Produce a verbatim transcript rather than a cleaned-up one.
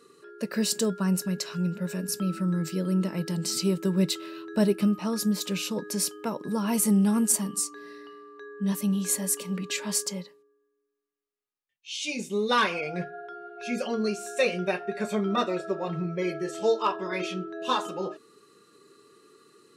The curse still binds my tongue and prevents me from revealing the identity of the witch, but it compels Mister Schultz to spout lies and nonsense. Nothing he says can be trusted. She's lying. She's only saying that because her mother's the one who made this whole operation possible.